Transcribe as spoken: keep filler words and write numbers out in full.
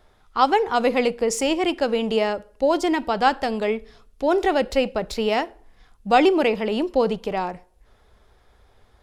அவன் அவைகளுக்கு சேகரிக்க வேண்டிய போஜன பதார்த்தங்கள் போன்றவற்றை பற்றிய வழிமுறைகளையும் போதிக்கிறார்.